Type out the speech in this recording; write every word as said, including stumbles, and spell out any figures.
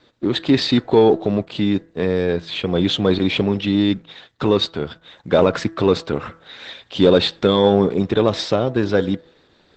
Eu esqueci qual- como que é, se chama isso, mas eles chamam de cluster, Galaxy Cluster, que elas estão entrelaçadas ali